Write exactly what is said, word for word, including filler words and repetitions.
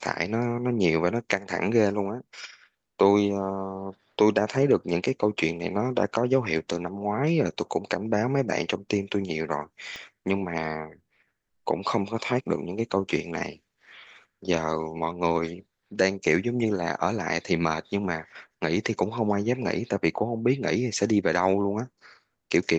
thải nó nó nhiều và nó căng thẳng ghê luôn á. Tôi ờ, tôi đã thấy được những cái câu chuyện này nó đã có dấu hiệu từ năm ngoái rồi, tôi cũng cảnh báo mấy bạn trong team tôi nhiều rồi, nhưng mà cũng không có thoát được những cái câu chuyện này. Giờ mọi người đang kiểu giống như là ở lại thì mệt, nhưng mà nghỉ thì cũng không ai dám nghỉ, tại vì cũng không biết nghỉ thì sẽ đi về đâu luôn á, kiểu kiểu